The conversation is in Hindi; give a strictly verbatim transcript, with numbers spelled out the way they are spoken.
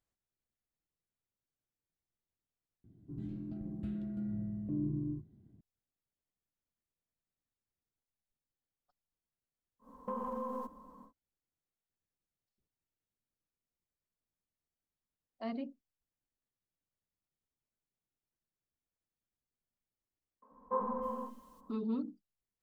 अरे हम्म।